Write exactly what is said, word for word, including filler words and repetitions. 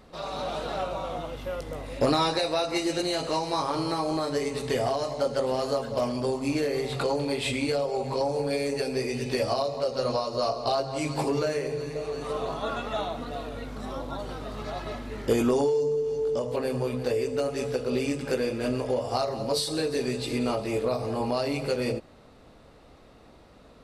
उन्हें के बाकी जितनी कौम हन्ना उन्होंने इज्तिहाद का दरवाजा बंद हो गया है। इस कौम शिया वो कौम है जिन्हें इज्तिहाद का दरवाजा आज ही खुले। ये लोग अपने मुजतहिदां की तकलीद करें, हर मसले दे विच इन्हां दी रहनुमाई करें।